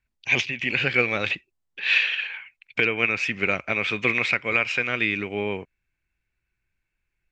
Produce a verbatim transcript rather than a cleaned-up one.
Al City nos sacó el Madrid. Pero bueno, sí, pero a, a nosotros nos sacó el Arsenal y luego